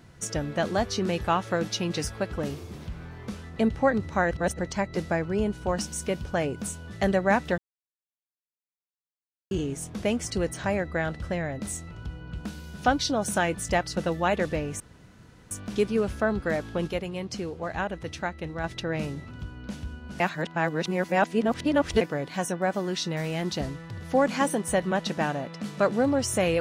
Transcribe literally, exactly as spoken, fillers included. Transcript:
system that lets you make off-road changes quickly. Important part is protected by reinforced skid plates, and the Raptor ease thanks to its higher ground clearance. Functional side steps with a wider base give you a firm grip when getting into or out of the truck in rough terrain. Hybrid has a revolutionary engine. Ford hasn't said much about it, but rumors say it